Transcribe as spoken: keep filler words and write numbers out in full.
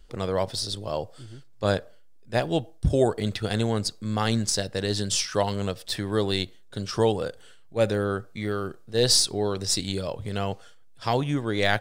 another office as well. Mm-hmm. But that will pour into anyone's mindset that isn't strong enough to really control it, whether you're this or the C E O. You know, how you react